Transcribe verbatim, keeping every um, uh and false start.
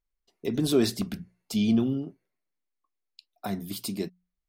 Ebenso ist die Bedienung ein wichtiger